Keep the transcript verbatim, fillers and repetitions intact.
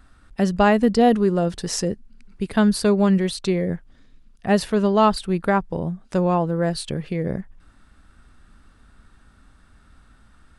As by the dead we love to sit, become so wondrous dear, as for the lost we grapple, though all the rest are here.